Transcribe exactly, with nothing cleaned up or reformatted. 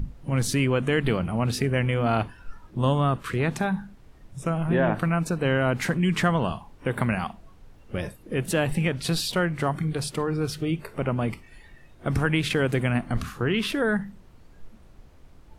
I want to see what they're doing. I want to see their new uh, Loma Prieta. Is that how yeah. you pronounce it? Their uh, tr- new tremolo they're coming out with. It's I think it just started dropping to stores this week, but I'm like, I'm pretty sure they're gonna. I'm pretty sure